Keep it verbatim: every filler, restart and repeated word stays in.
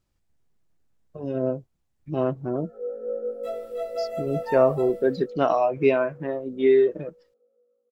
हाँ हाँ हाँ। इसमें क्या होगा, जितना आगे आए हैं ये